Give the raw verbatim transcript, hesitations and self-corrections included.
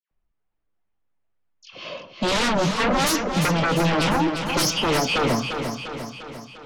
Hi ha una forma d'enverinament respiratori.